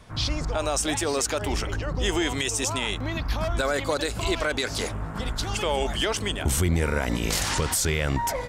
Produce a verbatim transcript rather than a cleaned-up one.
Она слетела с катушек, и вы вместе с ней. Давай коды и пробирки. Что, убьешь меня? Вымирание. Пациент